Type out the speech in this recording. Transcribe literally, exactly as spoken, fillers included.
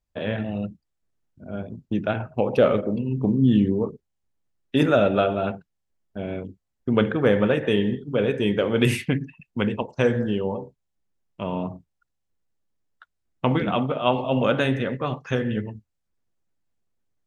để ờ, gì ta hỗ trợ cũng cũng nhiều á. Ý là là là ờ, mình cứ về mà lấy tiền, cứ về lấy tiền tại mình đi mình đi học thêm nhiều á. Ờ, không biết là ông ông ông ở đây thì ông có học thêm nhiều không?